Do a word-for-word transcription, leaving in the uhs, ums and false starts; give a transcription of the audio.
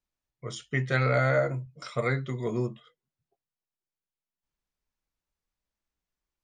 Ospitalean jarraituko dut.